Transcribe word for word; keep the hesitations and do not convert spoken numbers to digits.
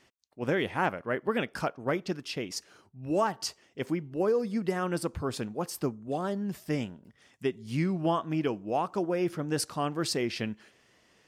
Well, there you have it, right? We're going to cut right to the chase. What, if we boil you down as a person, what's the one thing that you want me to walk away from this conversation